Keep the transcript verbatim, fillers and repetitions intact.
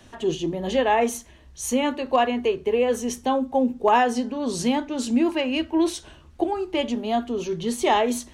de Minas Gerais, cento e quarenta e três estão com quase duzentos mil veículos com impedimentos judiciais